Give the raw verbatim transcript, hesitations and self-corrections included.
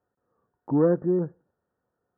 Gurke